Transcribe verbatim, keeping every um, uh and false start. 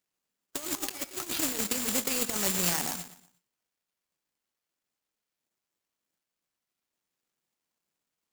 तो उनको कैसे खुशी मिलती है, मुझे तो ये समझ नहीं आ रहा।